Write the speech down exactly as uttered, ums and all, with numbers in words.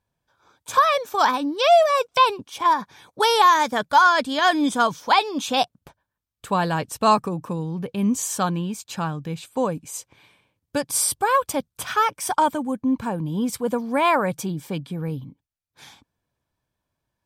Time for a new adventure. We are the Guardians of Friendship, Twilight Sparkle called in Sunny's childish voice. But Sprout attacks other wooden ponies with a rarity figurine.